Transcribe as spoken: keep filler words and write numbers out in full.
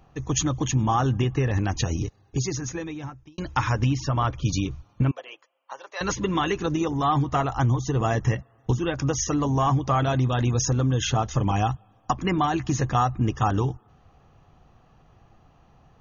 कुछ न कुछ माल देते रहना चाहिए। इसी सिलसिले में यहाँ तीन अहादीस समाअत कीजिए। नंबर एक, हजरत अनस बिन मालिक रदियल्लाहु ताला अन्हु से रिवायत है, हुजूर अक़दस सल्लल्लाहु ताला अलैहि वसल्लम ने इरशाद फरमाया, अपने माल की ज़कात निकालो